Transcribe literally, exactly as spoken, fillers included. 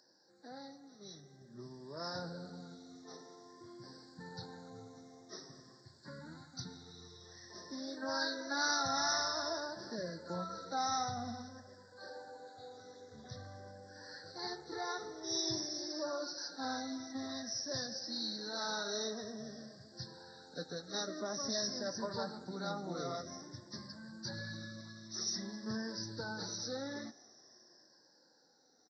en mi lugar. Y no hay nada que contar, entre amigos hay necesidades de tener paciencia por las puras huevas. Si no estás en